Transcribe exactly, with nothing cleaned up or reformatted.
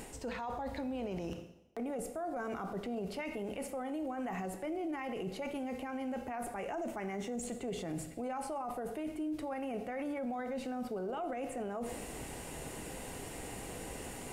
to help our community. Our newest program, Opportunity Checking, is for anyone that has been denied a checking account in the past by other financial institutions. We also offer fifteen, twenty, and thirty year mortgage loans with low rates and low